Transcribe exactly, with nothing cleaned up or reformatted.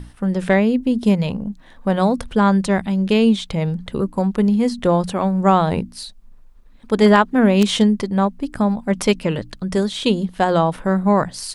From the very beginning, when old Planter engaged him to accompany his daughter on rides. But his admiration did not become articulate until she fell off her horse,